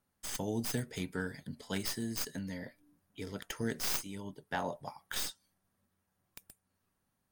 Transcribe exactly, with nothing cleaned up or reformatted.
folds their paper and places in their electorate-sealed ballot box.